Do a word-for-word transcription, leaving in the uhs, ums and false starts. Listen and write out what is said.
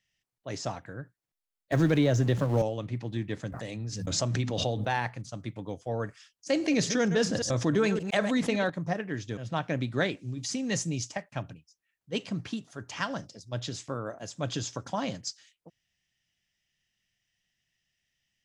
play soccer. Everybody has a different role and people do different things. And some people hold back and some people go forward. Same thing is true in business. So if we're doing everything our competitors do, it's not going to be great. And we've seen this in these tech companies. They compete for talent as much as for as much as for clients.